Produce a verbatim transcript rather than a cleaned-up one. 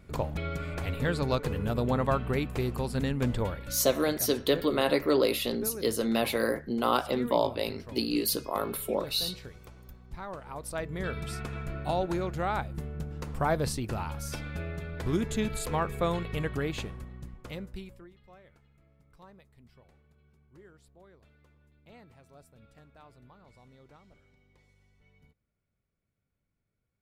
And here's a look at another one of our great vehicles in inventory. Severance of diplomatic relations is a measure not involving the use of armed force. Power outside mirrors, all-wheel drive, privacy glass, Bluetooth smartphone integration, M P three player, climate control, rear spoiler, and has less than ten thousand miles on the odometer.